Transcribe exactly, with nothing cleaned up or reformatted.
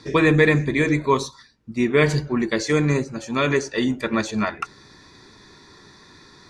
Se pueden ver en periódicos diversas publicaciones nacionales e internacionales.